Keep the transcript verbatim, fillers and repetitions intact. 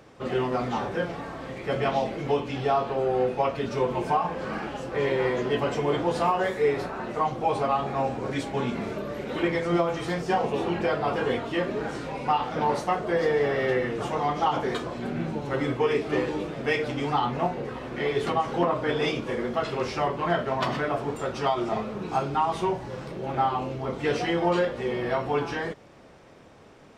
Denominate che abbiamo imbottigliato qualche giorno fa, e le facciamo riposare e tra un po' saranno disponibili. Quelle che noi oggi sentiamo sono tutte annate vecchie, ma nonostante sono annate tra virgolette vecchie di un anno, e sono ancora belle integre. Infatti lo Chardonnay abbiamo una bella frutta gialla al naso, una, un piacevole e avvolgente.